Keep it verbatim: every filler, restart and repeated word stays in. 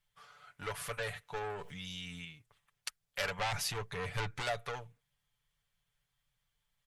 lo fresco y herbáceo que es el plato,